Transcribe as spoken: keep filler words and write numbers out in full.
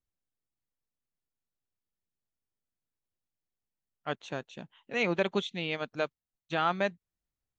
अच्छा अच्छा, नहीं उधर कुछ नहीं है मतलब, जहाँ मैं